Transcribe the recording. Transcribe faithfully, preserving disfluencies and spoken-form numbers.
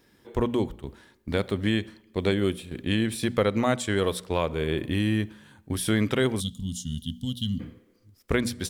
продукту, де тобі подають і всі передматчеві розклади, і усю інтригу закручують, і потім, в принципі,